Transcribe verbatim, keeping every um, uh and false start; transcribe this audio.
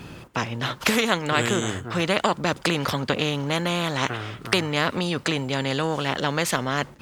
ไปเนาะก็อย่างน้อยคือเฮ้ยได้ออกแบบกลิ่นของตัวเองแน่ๆและกลิ่นเนี้ยมีอยู่กลิ่นเดียวในโลกและเราไม่สามารถ